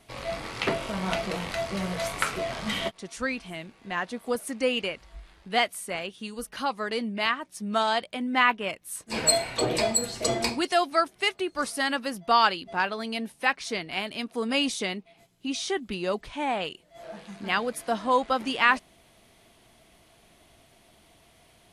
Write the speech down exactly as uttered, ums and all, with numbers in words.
To treat him, Magic was sedated. Vets say he was covered in mats, mud, and maggots. With over fifty percent of his body battling infection and inflammation, he should be okay. Now it's the hope of the